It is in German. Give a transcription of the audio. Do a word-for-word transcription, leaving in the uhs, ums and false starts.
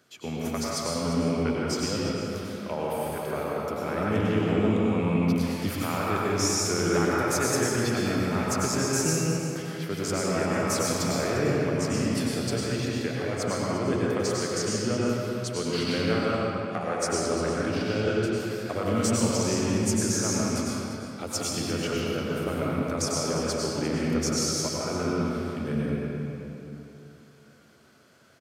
um fast zwei Millionen reduziert auf etwa drei Millionen. Und die Frage ist, lag das jetzt wirklich an den Ratsgesetzen? Ich würde sagen, ja, zum Teil. Man sieht tatsächlich, der Arbeitsmarkt wurde etwas flexibler, es wurden schneller Arbeitslose eingestellt, aber wir müssen auch sehen, insgesamt hat sich die Wirtschaft wieder gefangen. Das war ja das Problem, dass es vor allem